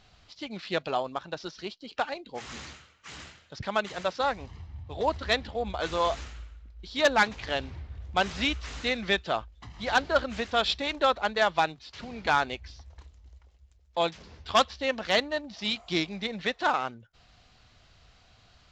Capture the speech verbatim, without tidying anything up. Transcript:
richtigen vier Blauen machen. Das ist richtig beeindruckend. Das kann man nicht anders sagen. Rot rennt rum, also hier lang rennen. Man sieht den Witter. Die anderen Witter stehen dort an der Wand, tun gar nichts. Und trotzdem rennen sie gegen den Witter an.